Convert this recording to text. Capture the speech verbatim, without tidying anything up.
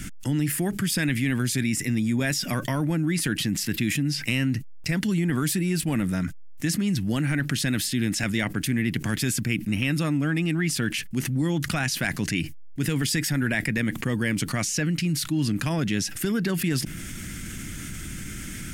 Only four percent of universities in the U S are R one research institutions, and Temple University is one of them. This means one hundred percent of students have the opportunity to participate in hands-on learning and research with world-class faculty. With over six hundred academic programs across seventeen schools and colleges, Philadelphia's